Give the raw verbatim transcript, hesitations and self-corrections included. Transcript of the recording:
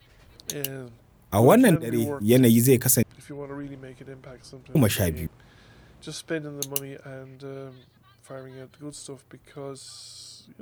A wannan dare yanayi zai kasance kuma sha biyu.